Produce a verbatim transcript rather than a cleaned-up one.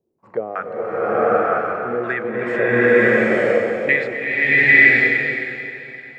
God, believe in the faith. Jesus.